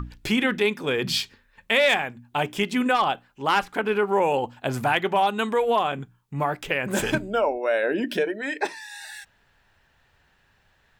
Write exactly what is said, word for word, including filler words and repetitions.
Peter Dinklage, and, I kid you not, last credited role as Vagabond number one, Mark Hansen. No way, are you kidding me?